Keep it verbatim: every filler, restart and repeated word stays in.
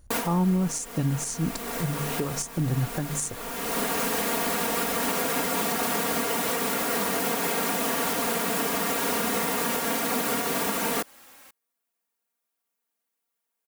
harmless, innocent, innocuous, and inoffensive.